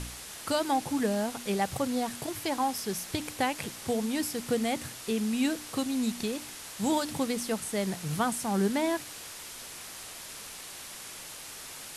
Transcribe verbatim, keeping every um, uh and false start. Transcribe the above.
Comme en couleur est la première conférence spectacle pour mieux se connaître et mieux communiquer. Vous retrouvez sur scène Vincent Lemaire,